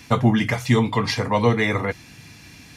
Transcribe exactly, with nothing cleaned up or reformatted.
Una publicación conservadora y re